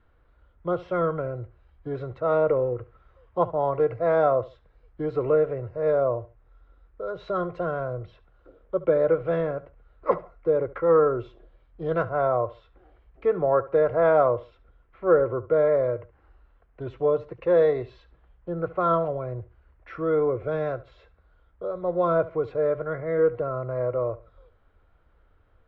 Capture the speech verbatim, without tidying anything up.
My sermon is entitled, A Haunted House is a Living Hell. Uh, sometimes a bad event that occurs in a house can mark that house forever bad. This was the case in the following true events. Uh, my wife was having her hair done at a